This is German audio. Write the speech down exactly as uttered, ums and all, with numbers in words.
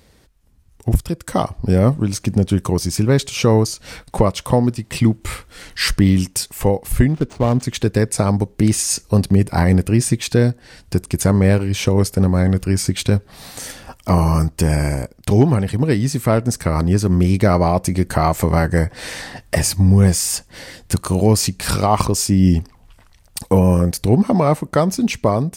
Auftritt gehabt, ja, weil es gibt natürlich große Silvestershows. Quatsch Comedy Club spielt vom fünfundzwanzigsten Dezember bis und mit einunddreißigsten Dort gibt es auch mehrere Shows dann am einunddreißigsten Und äh, darum habe ich immer ein easy Verhältnis gehabt, nie so mega Erwartungen gehabt, von wegen, es muss der grosse Kracher sein. Und darum haben wir einfach ganz entspannt